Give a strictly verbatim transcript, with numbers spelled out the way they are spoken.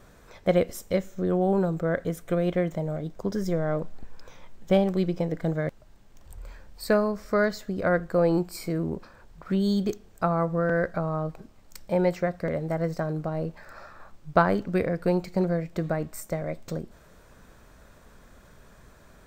that is, if row number is greater than or equal to zero, then we begin the conversion. So first we are going to read our uh, image record, and that is done by byte. We are going to convert it to bytes directly.